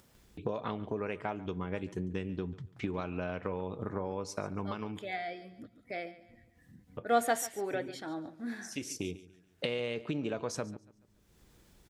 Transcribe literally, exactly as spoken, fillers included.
Ha un colore caldo, magari tendendo un po' più al ro- rosa, no, ma non... Ok, ok. Rosa scuro, diciamo. Sì, sì. E quindi la cosa